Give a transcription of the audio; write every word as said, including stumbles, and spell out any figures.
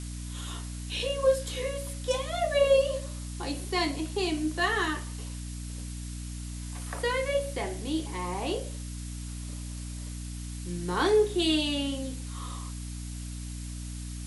He was too scary. I sent him back. So they sent me a monkey.